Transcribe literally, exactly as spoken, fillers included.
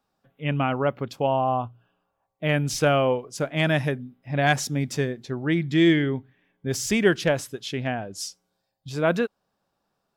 in my repertoire. And so so Anna had, had asked me to, to redo this cedar chest that she has. She said, I just